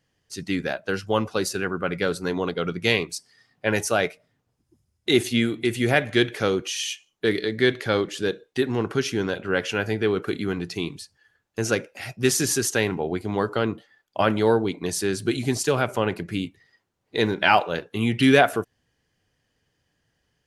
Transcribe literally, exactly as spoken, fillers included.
to do that. There's one place that everybody goes and they want to go to the games. And it's like, if you, if you had good coach, a, a good coach that didn't want to push you in that direction, I think they would put you into teams. And it's like, this is sustainable. We can work on, on your weaknesses, but you can still have fun and compete in an outlet. And you do that for